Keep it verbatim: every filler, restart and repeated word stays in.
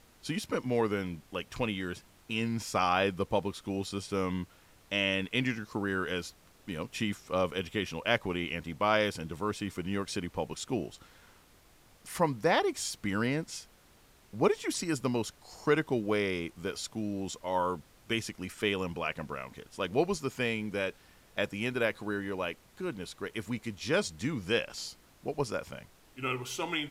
So you spent more than like twenty years inside the public school system and ended your career as, you know, Chief of Educational Equity, Anti-Bias, and Diversity for New York City Public Schools. From that experience, what did you see as the most critical way that schools are basically failing black and brown kids? Like, what was the thing that at the end of that career you're like, goodness great, if we could just do this? What was that thing? You know, there were so many